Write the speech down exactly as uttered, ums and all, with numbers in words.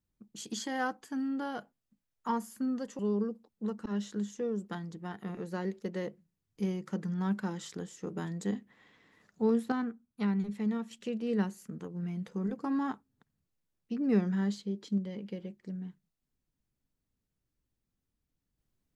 İş iş hayatında aslında çok zorlukla karşılaşıyoruz bence. Ben e, özellikle de e, kadınlar karşılaşıyor bence. O yüzden yani fena fikir değil aslında bu mentorluk ama bilmiyorum her şey için de gerekli mi?